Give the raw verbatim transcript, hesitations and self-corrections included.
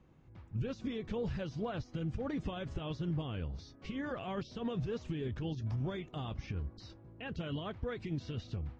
This vehicle has less than forty-five thousand miles. Here are some of this vehicle's great options: anti-lock braking system,